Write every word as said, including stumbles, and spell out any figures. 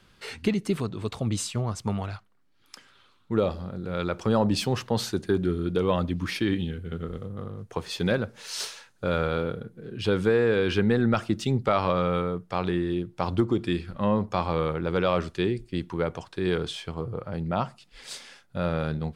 Quelle était votre, votre ambition à ce moment-là ? Oula, la, la première ambition, je pense, c'était de, d'avoir un débouché euh, professionnel. Euh, j'avais, j'aimais le marketing par, euh, par, les, par deux côtés. Un, par euh, la valeur ajoutée qu'il pouvait apporter euh, sur, euh, à une marque. Euh, donc,